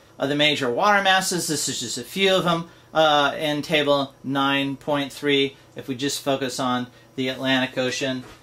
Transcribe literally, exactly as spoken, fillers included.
of the major water masses. This is just a few of them uh, in table nine point three if we just focus on the Atlantic Ocean.